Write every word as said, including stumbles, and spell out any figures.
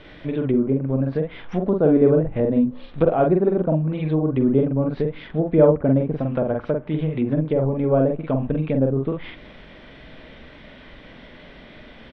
में जो dividend bonus है वो कुछ अवेलेबल है नहीं, पर आगे चलकर कंपनी की जो डिविडेंड बोनस है वो पे आउट करने की क्षमता रख सकती है। रीज़न क्या होने वाला है कि कंपनी के अंदर दोस्तों